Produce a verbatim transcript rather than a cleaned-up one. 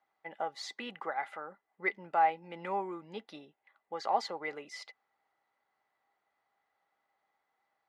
of Speedgrapher, written by Minoru Niki, was also released.